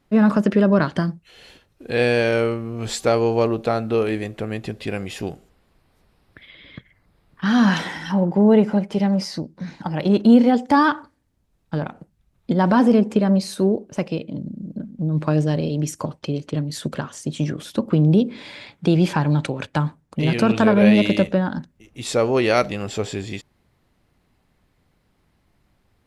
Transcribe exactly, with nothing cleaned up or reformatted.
È una cosa più elaborata. Eh, stavo valutando eventualmente un tiramisù. Ah, auguri col tiramisù. Allora, in in realtà, allora, la base del tiramisù, sai che mm, non puoi usare i biscotti del tiramisù classici, giusto? Quindi devi fare una torta. E Quindi la io torta alla vaniglia che ti ho userei appena... i savoiardi, non so se esistono.